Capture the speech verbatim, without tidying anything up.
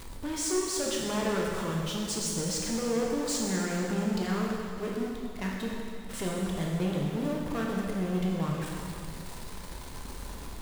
By some such matter of conscience as this, can the local scenario be endowed, written, acted, filmed, and made a real part of the community life?